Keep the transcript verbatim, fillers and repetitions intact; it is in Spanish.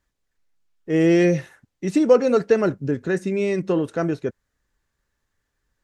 Eh, y sí, volviendo al tema del crecimiento, los cambios que